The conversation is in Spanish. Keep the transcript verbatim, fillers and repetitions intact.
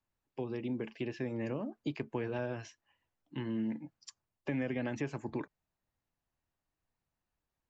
poder invertir ese dinero y que puedas mmm, tener ganancias a futuro.